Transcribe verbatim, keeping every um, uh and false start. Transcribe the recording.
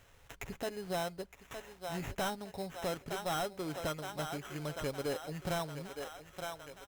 cristalizada, cristalizada, de estar num consultório privado, ou estar numa frente de uma câmera um para um,